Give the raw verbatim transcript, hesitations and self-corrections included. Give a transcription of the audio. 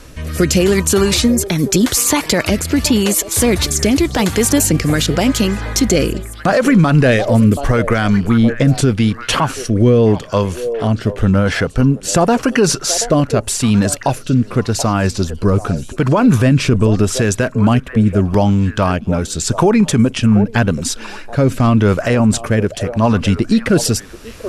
For tailored solutions and deep sector expertise, search Standard Bank Business and Commercial Banking today. Now, every Monday on the program, we enter the tough world of entrepreneurship. And South Africa's startup scene is often criticized as broken. But one venture builder says that might be the wrong diagnosis. According to Mitchin Adams, co-founder of Aeon's Creative Technology, the ecosystem